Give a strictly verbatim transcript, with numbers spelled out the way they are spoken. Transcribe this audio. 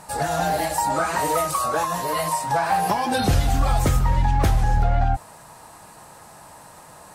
Let's ride, let's ride, let's ride on the dangerous.